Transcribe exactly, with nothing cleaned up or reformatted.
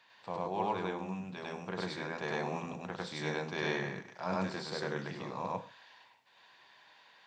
favor de un, de un presidente, un, un presidente antes de ser elegido, ¿no?